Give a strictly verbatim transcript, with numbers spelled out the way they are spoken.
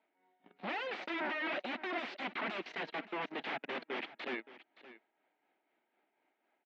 Yes, everyone is still pretty accessible if you want the Japanese version too.